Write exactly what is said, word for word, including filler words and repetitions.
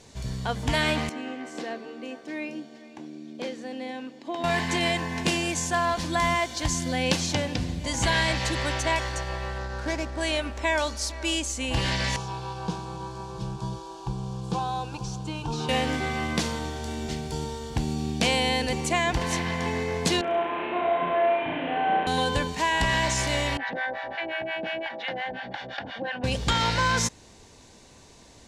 of nineteen seventy-three is an important piece of legislation designed to protect critically imperiled species from extinction in an attempt to avoid another passenger pigeon when we almost